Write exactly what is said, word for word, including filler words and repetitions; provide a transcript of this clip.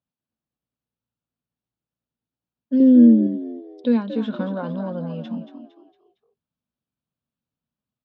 嗯，对啊，就是很软糯的那一种。